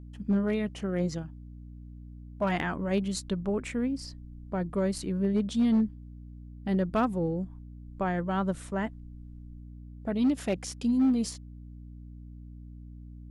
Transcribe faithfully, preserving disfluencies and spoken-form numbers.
Maria Theresa, by outrageous debaucheries, by gross irreligion, and above all, by a rather flat, but in effect stinging list